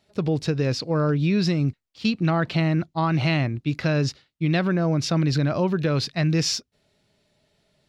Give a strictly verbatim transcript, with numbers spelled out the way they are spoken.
to this or are using, keep Narcan on hand, because you never know when somebody's going to overdose. And this